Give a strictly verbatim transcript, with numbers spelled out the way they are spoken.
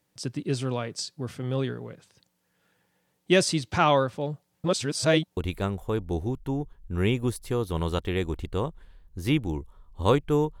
that the Israelites were familiar with. Yes, he's powerful. অধিকাংশই বহুতো নৃগোষ্ঠীয় জনজাতিৰে গঠিত, যিবোৰ হয়তো